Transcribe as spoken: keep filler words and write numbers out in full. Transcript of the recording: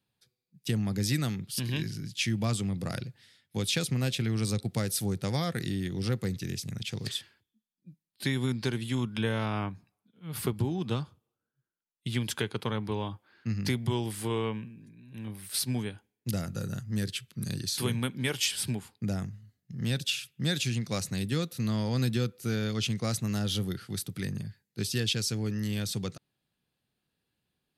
тем магазинам, uh-huh. чью базу мы брали. Вот сейчас мы начали уже закупать свой товар, и уже поинтереснее началось. Ты в интервью для эф бэ у, да? Июньское, которое было. Uh-huh. Ты был в, в Смуве. Да, да, да. Мерч у меня есть. Твой м- мерч Смув? Да. Мерч, мерч очень классно идет, но он идет э, очень классно на живых выступлениях. То есть я сейчас его не особо